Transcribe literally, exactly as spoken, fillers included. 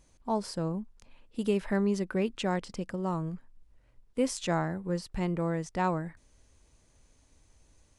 Also, he gave Hermes a great jar to take along. This jar was Pandora's dower.